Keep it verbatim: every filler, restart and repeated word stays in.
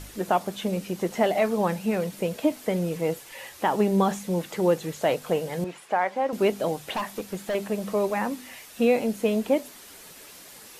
this opportunity to tell everyone here in Saint Kitts and Nevis that we must move towards recycling. And we've started with our plastic recycling program here in Saint Kitts.